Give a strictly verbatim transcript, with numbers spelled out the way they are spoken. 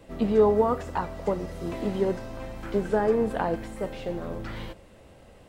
If your works are quality, if your designs are exceptional,